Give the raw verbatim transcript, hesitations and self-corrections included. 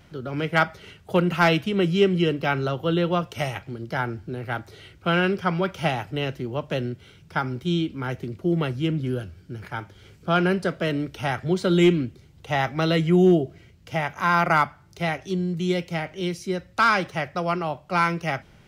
ถูกต้องไหมครับคนไทยที่มาเยี่ยมเยือนกันเราก็เรียกว่าแขกเหมือนกันนะครับเพราะฉะนั้นคำว่าแขกเนี่ยถือว่าเป็นคำที่หมายถึงผู้มาเยี่ยมเยือนนะครับเพราะฉะนั้นจะเป็นแขกมุสลิมแขกมาลายูแขกอาหรับแขกอินเดียแขกเอเชียใต้แขกตะวันออกกลางแขก